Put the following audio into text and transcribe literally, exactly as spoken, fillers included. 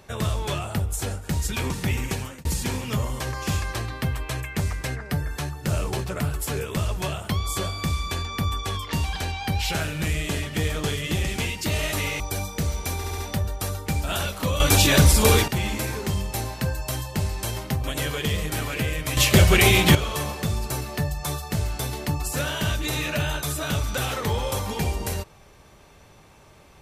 Целоваться с любимой всю ночь, до утра целоваться. Шальные белые метели окончат свой пир. Мне время, времечко придет собираться в дорогу.